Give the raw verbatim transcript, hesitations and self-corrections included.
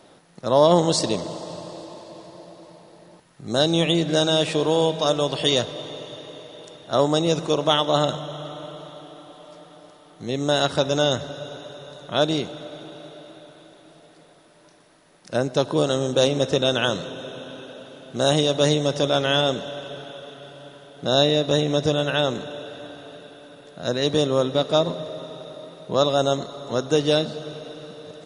رواه مسلم. من يعيد لنا شروط الأضحية أو من يذكر بعضها مما أخذناه؟ علي. أن تكون من بهيمة الأنعام. ما هي بهيمة الأنعام؟ ما هي بهيمة الأنعام؟ الإبل والبقر والغنم والدجاج